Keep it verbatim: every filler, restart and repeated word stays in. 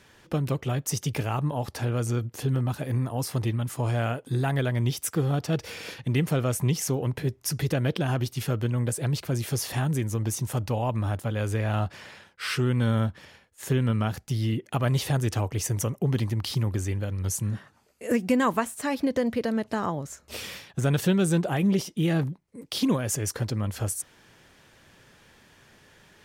Beim Doc Leipzig, die graben auch teilweise FilmemacherInnen aus, von denen man vorher lange, lange nichts gehört hat. In dem Fall war es nicht so. Und zu Peter Mettler habe ich die Verbindung, dass er mich quasi fürs Fernsehen so ein bisschen verdorben hat, weil er sehr schöne Filme macht, die aber nicht fernsehtauglich sind, sondern unbedingt im Kino gesehen werden müssen. Genau, was zeichnet denn Peter Mettler aus? Seine Filme sind eigentlich eher Kino-Essays, könnte man fast sagen.